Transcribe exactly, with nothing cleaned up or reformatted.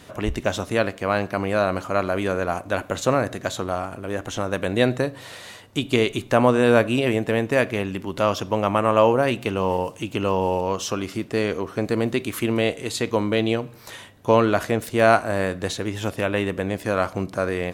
políticas sociales que van encaminadas a mejorar la vida de, la, de las personas, en este caso la, la vida de las personas dependientes, y que instamos desde aquí, evidentemente, a que el diputado se ponga mano a la obra y que lo, y que lo solicite urgentemente y que firme ese convenio con la Agencia de Servicios Sociales y Dependencia de la Junta de,